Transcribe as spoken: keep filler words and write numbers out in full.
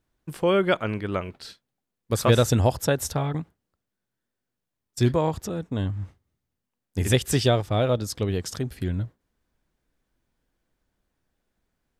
Folge angelangt. Was wäre das in Hochzeitstagen? Silberhochzeit? Nee. nee. sechzig Jahre verheiratet ist, glaube ich, extrem viel, ne?